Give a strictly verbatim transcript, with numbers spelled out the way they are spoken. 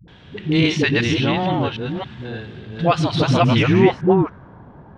Et c'est des gens euh, trois cent soixante jours.